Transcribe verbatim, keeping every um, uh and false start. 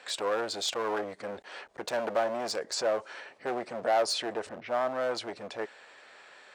store is a store where you can pretend to buy music. So here we can browse through different genres. We can take